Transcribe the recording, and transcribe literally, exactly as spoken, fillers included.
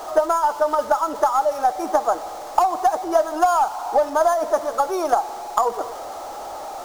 السماء كما زعمت علينا كسفا، أو تأتي بالله والملائكة قبيلا، أو